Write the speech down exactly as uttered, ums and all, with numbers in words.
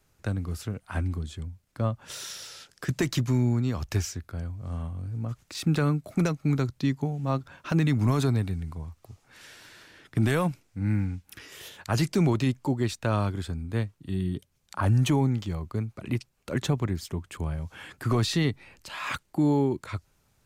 있다는 것을 안 거죠. 그러니까 그때 기분이 어땠을까요? 아, 막 심장은 콩닥콩닥 뛰고 막 하늘이 무너져 내리는 것 같고. 근데요, 음, 아직도 못 잊고 계시다 그러셨는데 이 안 좋은 기억은 빨리 떨쳐버릴수록 좋아요. 그것이 자꾸 각